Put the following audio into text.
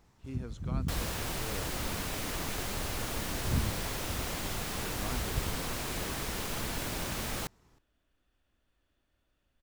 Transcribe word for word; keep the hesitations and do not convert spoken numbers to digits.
He has got such a